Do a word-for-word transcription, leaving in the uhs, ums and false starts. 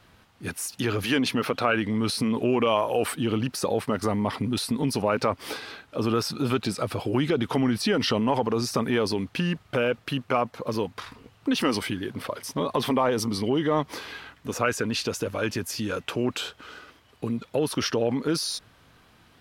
jetzt ihr Revier nicht mehr verteidigen müssen oder auf ihre Liebste aufmerksam machen müssen und so weiter. Also das wird jetzt einfach ruhiger. Die kommunizieren schon noch, aber das ist dann eher so ein Piep, Pap, Piep, Pap. Also pff, nicht mehr so viel jedenfalls. Ne? Also von daher ist es ein bisschen ruhiger. Das heißt ja nicht, dass der Wald jetzt hier tot und ausgestorben ist.